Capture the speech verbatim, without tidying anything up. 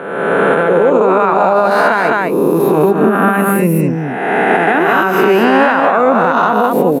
ɔresae. Obu mansin. Ɛna afei a ɔreba abɔfo